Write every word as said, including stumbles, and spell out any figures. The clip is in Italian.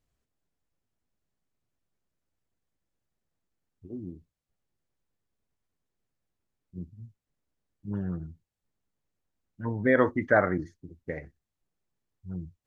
Uh, mhm. Mm. È un vero chitarrista, ok. Mm.